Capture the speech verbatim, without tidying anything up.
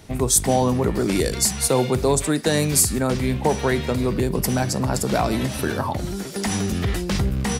and go small in what it really is. So with those three things, you know, if you incorporate them, you'll be able to maximize the value for your home.